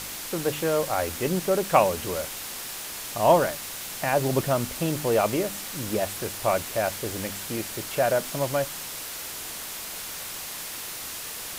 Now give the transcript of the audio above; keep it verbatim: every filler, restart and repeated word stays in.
of the show I didn't go to college with. Alright, as will become painfully obvious, yes, this podcast is an excuse to chat up some of my